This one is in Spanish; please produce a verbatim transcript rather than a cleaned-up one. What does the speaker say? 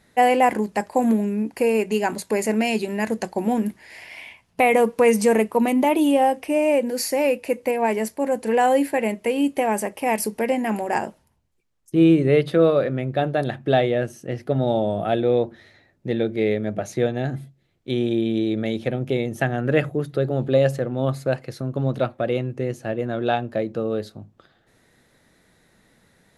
de la ruta común, que digamos puede ser Medellín una ruta común. Pero pues yo recomendaría que, no sé, que te vayas por otro lado diferente y te vas a quedar súper enamorado. Sí, de hecho, eh, me encantan las playas, es como algo de lo que me apasiona. Y me dijeron que en San Andrés justo hay como playas hermosas que son como transparentes, arena blanca y todo eso.